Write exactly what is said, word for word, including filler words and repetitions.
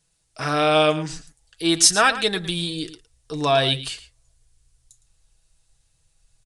Um, it's not gonna be like